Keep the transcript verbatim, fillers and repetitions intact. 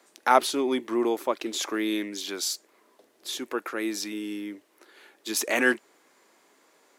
absolutely brutal fucking screams, just super crazy, just energy.